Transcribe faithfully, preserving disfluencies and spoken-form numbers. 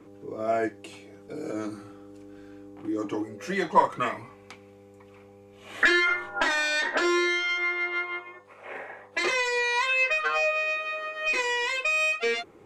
like uh, we are talking three o'clock now.